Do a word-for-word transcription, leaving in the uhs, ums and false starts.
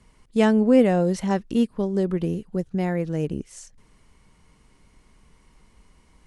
Young widows have equal liberty with married ladies.